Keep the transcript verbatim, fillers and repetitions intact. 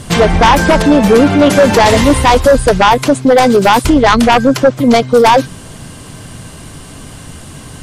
प्रकाश अपनी बुलेट लेकर जा रहे साइकिल सवार खसमरा निवासी रामबाबू पुत्र मैं कुलाल